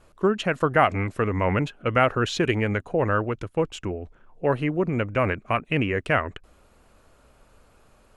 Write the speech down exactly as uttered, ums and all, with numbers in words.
Scrooge had forgotten, for the moment, about her sitting in the corner with the footstool, or he wouldn't have done it on any account.